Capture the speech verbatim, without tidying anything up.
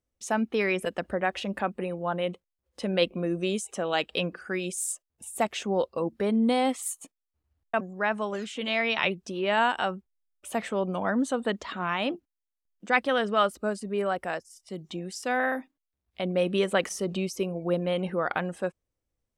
some theories that the production company wanted to make movies to, like, increase sexual openness, a revolutionary idea of sexual norms of the time. Dracula as well is supposed to be like a seducer, and maybe is like seducing women who are unfulfilled